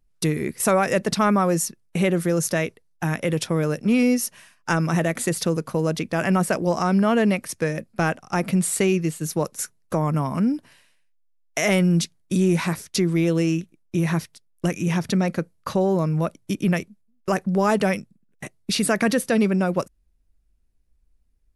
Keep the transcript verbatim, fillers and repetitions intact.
do. So I, at the time I was head of real estate uh, editorial at News. Um, I had access to all the CoreLogic data. And I said, well, I'm not an expert, but I can see this is what's gone on. And you have to really, you have to, like, you have to make a call on what, you know, like, why don't, she's like, I just don't even know what.